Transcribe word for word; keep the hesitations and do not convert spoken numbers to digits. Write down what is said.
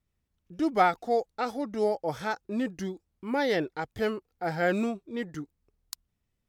Du baako ahodoɔ ɔha ne du ma yɛn apem ahanu ne du.